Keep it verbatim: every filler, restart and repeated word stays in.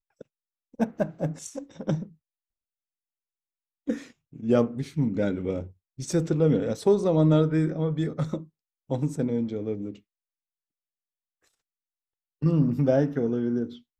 Yapmışım galiba. Hiç hatırlamıyorum. Ya son zamanlarda değil ama bir on sene önce olabilir. Hmm, belki olabilir.